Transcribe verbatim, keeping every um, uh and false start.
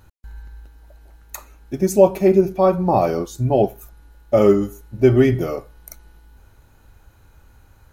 It is located five miles north of DeRidder.